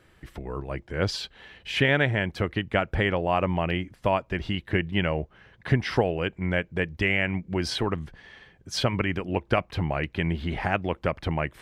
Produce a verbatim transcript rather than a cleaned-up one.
before like this. Shanahan took it, got paid a lot of money, thought that he could, you know, control it, and that, that Dan was sort of somebody that looked up to Mike, and he had looked up to Mike